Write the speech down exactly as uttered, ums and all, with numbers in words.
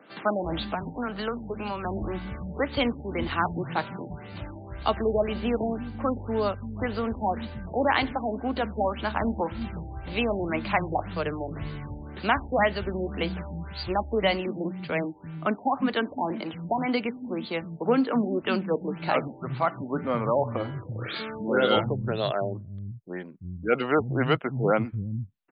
von den entspannten und lustigen Momenten bis hin zu den harten Fakten. Ob Legalisierung, Kultur, Gesundheit oder einfach ein guter Plausch nach einem Buff. Wir nehmen kein Blatt vor den Mund. Mach's dir also gemütlich, schnapp dir deinen Lieblingsstrain und tauch mit uns ein in spannende Gespräche rund um Hüte und Wirklichkeit. Also, fucken wird nur ein Raucher. Oder ja. Raucher ein. Ja, du wirst, ihr werdet es hören.